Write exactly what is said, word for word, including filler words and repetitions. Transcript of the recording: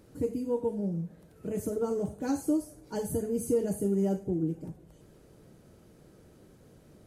Objetivo común, resolver los casos al servicio de la seguridad pública.